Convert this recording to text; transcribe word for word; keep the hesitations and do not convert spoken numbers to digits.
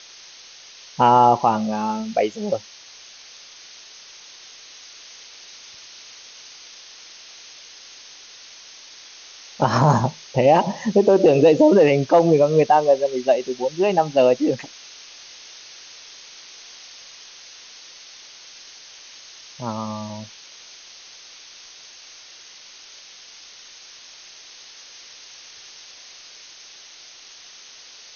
À, khoảng à, bảy giờ. À, thế á? Thế tôi tưởng dậy sớm để thành công thì có người ta người ta phải dậy từ bốn rưỡi năm giờ chứ. À,